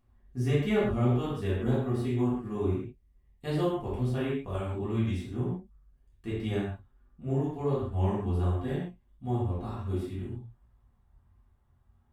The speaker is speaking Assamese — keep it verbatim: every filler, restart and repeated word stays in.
যেতিয়া ভাৰতত জেব্ৰা ক্ৰছিঙত ৰৈ এজন পথচাৰীক পাৰ হ'বলৈ দিছিলোঁ তেতিয়া মোৰ ওপৰত হৰ্ণ বজাওঁতে মই হতাশ হৈছিলোঁ।